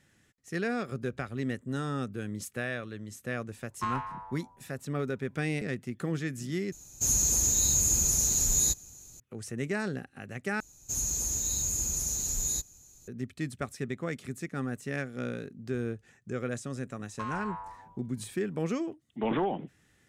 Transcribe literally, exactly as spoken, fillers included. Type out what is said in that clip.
C'est l'heure de parler maintenant d'un mystère, le mystère de Fatima. Oui, Fatima Oda-Pépin a été congédiée au Sénégal, à Dakar. Député du Parti québécois et critique en matière de, de relations internationales. Au bout du fil, bonjour. Bonjour.